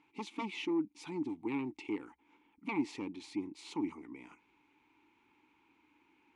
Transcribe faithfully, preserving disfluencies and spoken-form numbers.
His face showed signs of wear and tear, very sad to see in so young a man.